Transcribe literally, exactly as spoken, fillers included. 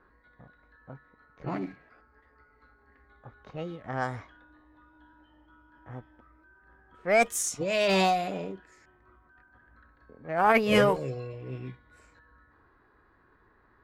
Okay. Okay, uh... Uh... Fritz? Fritz! Where are you? Fritz.